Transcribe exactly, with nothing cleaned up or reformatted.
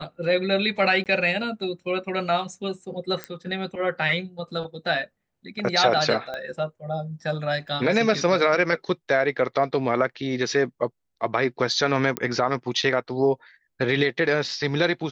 Regularly पढ़ाई कर रहे हैं ना, तो थोड़ा थोड़ा नाम सो, सो, मतलब सोचने में थोड़ा टाइम मतलब होता है, लेकिन अच्छा याद आ अच्छा। जाता है। ऐसा थोड़ा चल रहा है काम नहीं नहीं, इसी मैं के समझ ऊपर। रहा हूँ। अरे मैं खुद तैयारी करता हूँ तो हालांकि जैसे अब अब भाई क्वेश्चन हमें एग्जाम में पूछेगा तो वो रिलेटेड सिमिलर ही